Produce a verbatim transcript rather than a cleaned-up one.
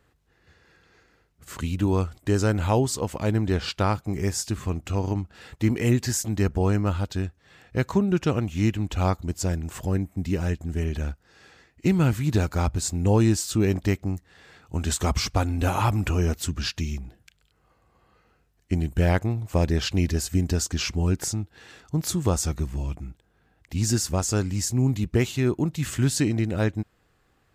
Fridor, der sein Haus auf einem der starken Äste von Torm, dem ältesten der Bäume, hatte, erkundete an jedem Tag mit seinen Freunden die alten Wälder. Immer wieder gab es Neues zu entdecken, und es gab spannende Abenteuer zu bestehen. In den Bergen war der Schnee des Winters geschmolzen und zu Wasser geworden. Dieses Wasser ließ nun die Bäche und die Flüsse in den alten